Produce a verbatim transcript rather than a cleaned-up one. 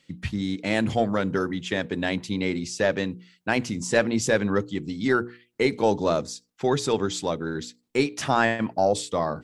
V P and Home Run Derby champ in nineteen eighty-seven, nineteen seventy-seven Rookie of the Year, eight Gold Gloves, four Silver Sluggers, eight-time All-Star,